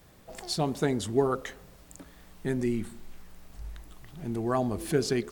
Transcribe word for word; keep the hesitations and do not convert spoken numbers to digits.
Some things work in the in the realm of physics